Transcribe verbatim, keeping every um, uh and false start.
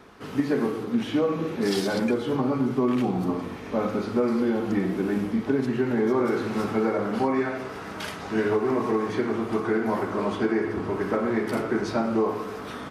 Dice la Constitución eh, la inversión más grande de todo el mundo para preservar el medio ambiente, veintitrés millones de dólares, si no me falla la memoria. En el gobierno provincial nosotros queremos reconocer esto, porque también están pensando